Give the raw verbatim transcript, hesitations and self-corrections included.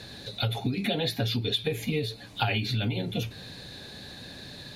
Adjudican estas subespecies a aislamientos